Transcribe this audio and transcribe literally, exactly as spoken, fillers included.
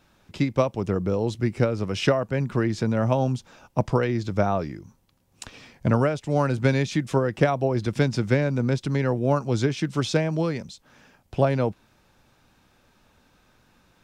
keep up with their bills because of a sharp increase in their home's appraised value. An arrest warrant has been issued for a Cowboys defensive end. The misdemeanor warrant was issued for Sam Williams. Plano